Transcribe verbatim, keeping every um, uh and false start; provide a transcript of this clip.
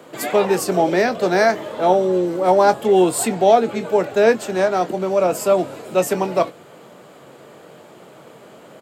Participando desse momento, né? É um, é um ato simbólico importante, né? Na comemoração da Semana da